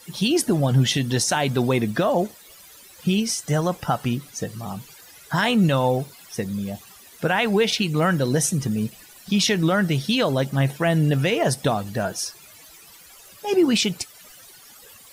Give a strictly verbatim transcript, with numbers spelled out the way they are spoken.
He's the one who should decide the way to go. He's still a puppy, said Mom. I know, said Mia, but I wish he'd learn to listen to me. He should learn to heel like my friend Nevaeh's dog does. Maybe we should... T-